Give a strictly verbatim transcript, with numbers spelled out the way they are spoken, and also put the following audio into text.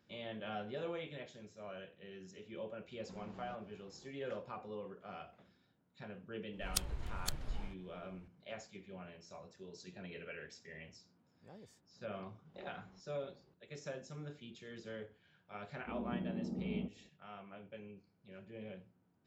And uh, the other way you can actually install it is if you open a P S one file in Visual Studio, it'll pop a little uh, kind of ribbon down at the top to um, ask you if you want to install the tool, so you kind of get a better experience. Nice. So yeah, so like I said, some of the features are uh, kind of outlined on this page. Um, I've been you know doing a